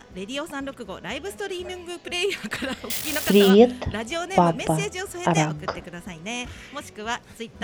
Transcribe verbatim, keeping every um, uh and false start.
Привет, папа.